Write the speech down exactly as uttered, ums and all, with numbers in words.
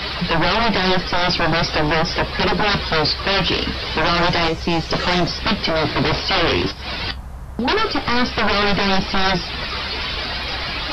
The Raleigh Diocese released a list of critically accused clergy. The Raleigh Diocese declined to speak to me for this series. I wanted to ask the Raleigh Diocese,